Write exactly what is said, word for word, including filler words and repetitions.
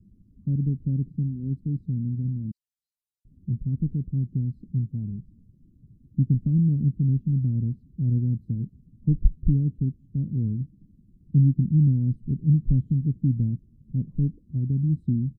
Heidelberg Catechism Lord's Day sermons on Wednesdays, and topical podcasts on Fridays. You can find more information about us at our website, hope p r church dot org, and you can email us with any questions or feedback at hope r w c